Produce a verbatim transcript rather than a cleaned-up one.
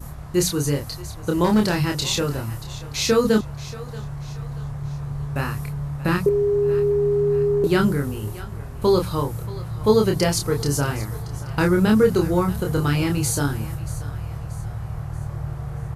This was it, the moment I had to show them. Show them back, back, younger me, full of hope, full of a desperate desire. I remembered the warmth of the Miami sun,